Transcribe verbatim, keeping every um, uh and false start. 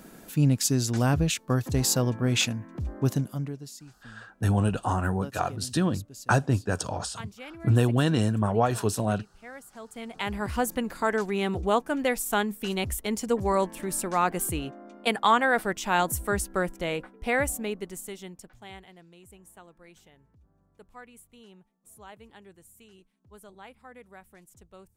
Phoenix's lavish birthday celebration with an under-the-sea theme. They wanted to honor what Let's God was doing. I think that's awesome. When they went in, my wife wasn't allowed to. Paris Hilton and her husband Carter Reum welcomed their son Phoenix into the world through surrogacy. In honor of her child's first birthday, Paris made the decision to plan an amazing celebration. The party's theme, Sliving Under the Sea, was a lighthearted reference to both